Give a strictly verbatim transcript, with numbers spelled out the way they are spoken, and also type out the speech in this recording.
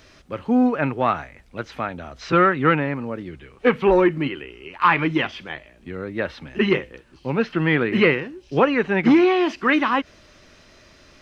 But who and why? Let's find out. Sir, your name and what do you do? Uh, Floyd Mealy. I'm a yes man. You're a yes man? Yes. Well, Mister Mealy. Yes? What do you think of... Yes, great idea.